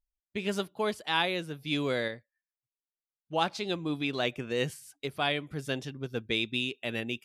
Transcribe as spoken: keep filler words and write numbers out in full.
Because, of course, I, as a viewer, watching a movie like this, if I am presented with a baby and any